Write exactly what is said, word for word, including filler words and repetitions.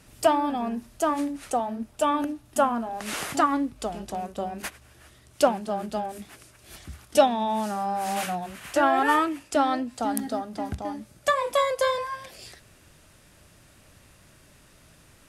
Dun dun dun dun dun dun dun dun dun dun dun dun dun. Dun dun dun dun dun dun dun dun dun dun dun.